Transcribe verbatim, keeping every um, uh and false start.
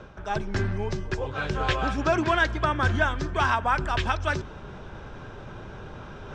Gari nyonyobi. Ufuberi bona ke ba Maria ntwa ha ba ka phatswa